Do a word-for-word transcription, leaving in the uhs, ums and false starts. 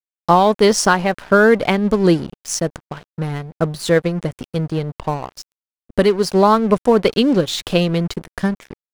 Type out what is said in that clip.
"All this I have heard and believed," said the white man, observing that the Indian paused. "But it was long before the English came into the country.